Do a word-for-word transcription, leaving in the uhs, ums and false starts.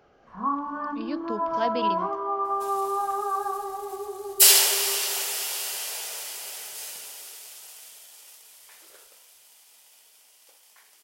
ютуб лабиринт.